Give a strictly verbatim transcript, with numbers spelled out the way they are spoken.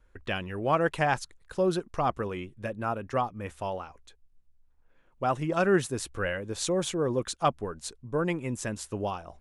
Put down your water cask, close it properly, that not a drop may fall out. While he utters this prayer, the sorcerer looks upwards, burning incense the while.